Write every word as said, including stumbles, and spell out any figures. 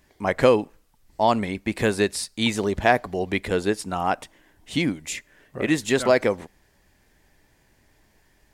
my coat on me because it's easily packable because it's not huge. Right. It is just yeah. like a